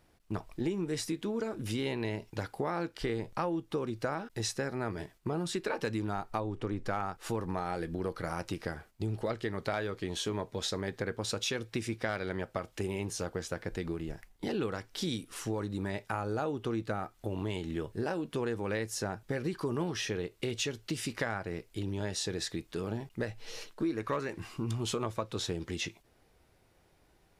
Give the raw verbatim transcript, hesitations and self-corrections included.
No, l'investitura viene da qualche autorità esterna a me, ma non si tratta di una autorità formale, burocratica, di un qualche notaio che insomma possa mettere, possa certificare la mia appartenenza a questa categoria. E allora chi fuori di me ha l'autorità, o meglio, l'autorevolezza per riconoscere e certificare il mio essere scrittore? Beh, qui le cose non sono affatto semplici.